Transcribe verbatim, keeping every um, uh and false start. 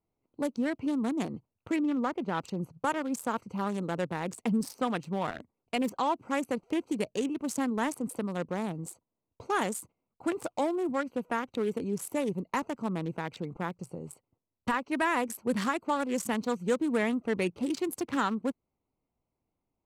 like European linen, premium luggage options, buttery soft Italian leather bags, and so much more. And it's all priced at fifty to eighty percent less than similar brands. Plus, Quince only works with factories that use safe and ethical manufacturing practices. Pack your bags with high-quality essentials you'll be wearing for vacations to come with